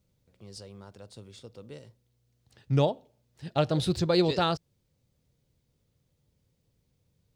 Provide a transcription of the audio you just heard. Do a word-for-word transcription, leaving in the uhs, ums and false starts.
Mě zajímá teda, co vyšlo tobě. No, ale tam jsou třeba i otázky.